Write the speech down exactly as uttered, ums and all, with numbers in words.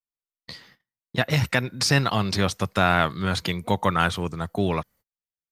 Ja ehkä sen ansiosta tämä myöskin kokonaisuutena kuulostaa